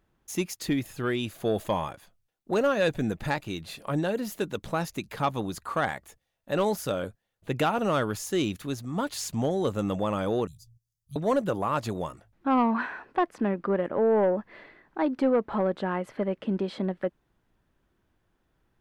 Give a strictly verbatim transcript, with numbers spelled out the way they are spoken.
six two three four five. When I opened the package, I noticed that the plastic cover was cracked, and also, the garden I received was much smaller than the one I ordered. I wanted the larger one. Oh, that's no good at all. I do apologise for the condition of the